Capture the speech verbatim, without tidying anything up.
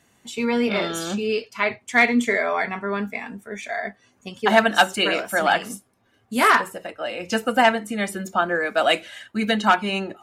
She really mm. is. She t- tried and true, our number one fan for sure. Thank you. I have an update for, for Lex. Yeah. Specifically. Just because I haven't seen her since Ponderosa, but like we've been talking